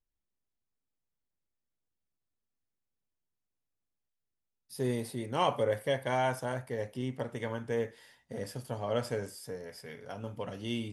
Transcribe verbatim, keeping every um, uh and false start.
Sí, sí, no, pero es que acá, sabes que aquí prácticamente eh, esos trabajadores se, se, se andan por allí